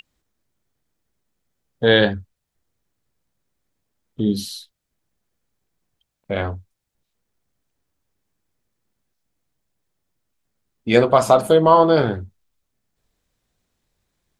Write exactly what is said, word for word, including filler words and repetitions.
É, isso. É. E ano passado foi mal, né?